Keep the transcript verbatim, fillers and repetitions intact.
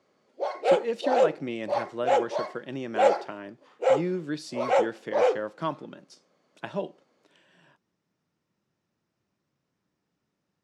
So if you're like me and have led worship for any amount of time, you've received your fair share of compliments. I hope.